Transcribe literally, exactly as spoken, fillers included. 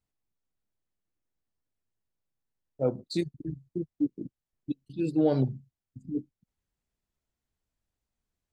Eu preciso, eu preciso de um amigo.